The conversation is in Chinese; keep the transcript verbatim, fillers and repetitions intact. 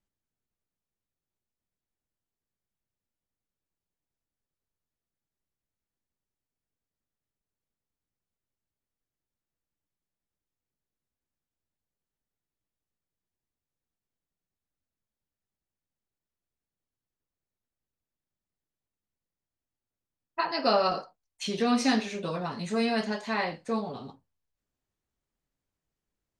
他那个体重限制是多少？你说因为它太重了吗？